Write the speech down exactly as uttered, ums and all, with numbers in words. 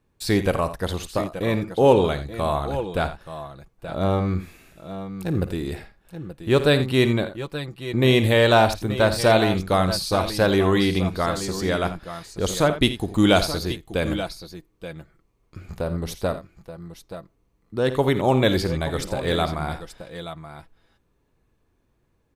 siitä ratkaisusta siitä en ratkaisusta ollenkaan, en että, että ähm, ähm, en mä tiedä. Jotenkin, jotenkin niin he elästyn niin tässä Sallyn kanssa, Sally Reedin kanssa Sally siellä kanssa jossain pikkukylässä sitten tämmöstä, tämmöstä ei kovin onnellisen näköistä elämää.